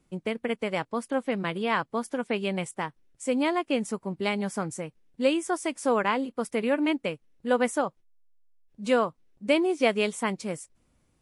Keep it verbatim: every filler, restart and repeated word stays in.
intérprete de apóstrofe María apóstrofe y en esta, señala que en su cumpleaños once, le hizo sexo oral y posteriormente, lo besó. Yo, Denis Yadiel Sánchez.